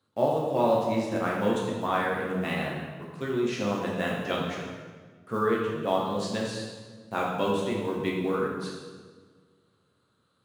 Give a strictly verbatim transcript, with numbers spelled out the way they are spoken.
All the qualities that I most admire in a man were clearly shown at that juncture: courage and dauntlessness, without boasting or big words.